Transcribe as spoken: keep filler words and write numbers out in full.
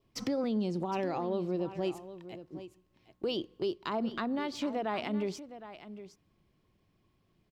spilling his water spilling all over the place. All over the place. Wait, wait, I'm wait, I'm not wait, sure I'm, that I understand.